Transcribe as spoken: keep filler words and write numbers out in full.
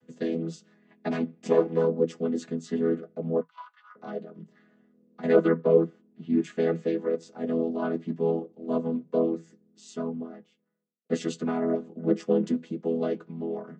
things, and I don't know which one is considered a more popular item. I know they're both huge fan favorites. I know a lot of people love them both so much. It's just a matter of which one do people like more.